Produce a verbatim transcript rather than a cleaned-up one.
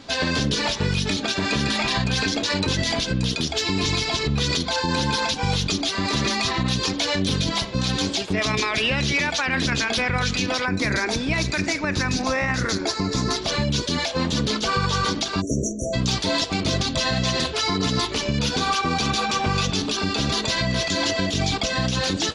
Si se va María, tira para el Santander, olvido la tierra mía y persigo a esa mujer.